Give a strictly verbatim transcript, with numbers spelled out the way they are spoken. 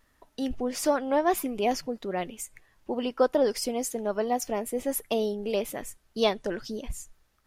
Impulsó nuevas ideas culturales, publicó traducciones de novelas francesas e inglesas y antologías.